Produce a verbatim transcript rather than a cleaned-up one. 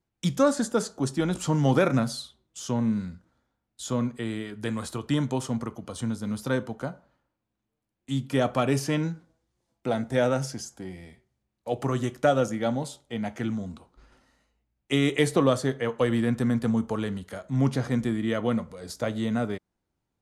Y todas estas cuestiones son modernas, son, son eh, de nuestro tiempo, son preocupaciones de nuestra época, y que aparecen planteadas este, o proyectadas, digamos, en aquel mundo. Eh, esto lo hace eh, evidentemente muy polémica. Mucha gente diría, bueno, pues está llena de